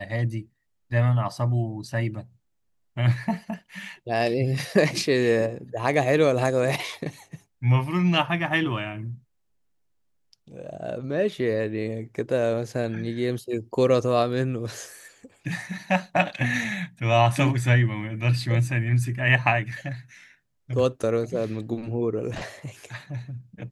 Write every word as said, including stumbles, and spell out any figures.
هادي، دايما اعصابه سايبه. يعني ماشي. دي حاجة حلوة ولا حاجة وحشة؟ المفروض انها حاجه حلوه يعني. ماشي يعني كده، مثلا يجي يمسك الكورة تقع منه. تبقى اعصابه سايبه، ما يقدرش مثلا يمسك اي حاجه. توتر مثلا من الجمهور ولا حاجة.